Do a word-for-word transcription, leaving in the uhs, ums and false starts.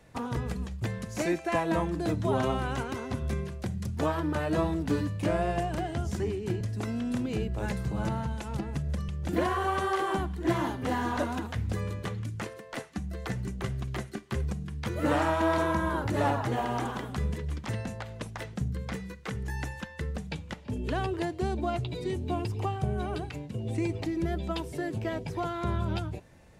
C'est ta langue de bois, moi ma langue de cœur, c'est tous mes patois. Bla bla bla, bla bla bla. Langue de bois, tu penses quoi si tu ne penses qu'à toi?